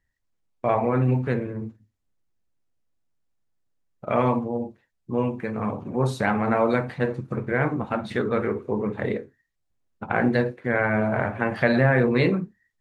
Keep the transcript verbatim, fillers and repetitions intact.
فعموما ممكن. اه ممكن. ممكن اه بص يا عم، انا اقول لك حته بروجرام محدش يقدر يرفضه الحقيقه. عندك آه هنخليها يومين.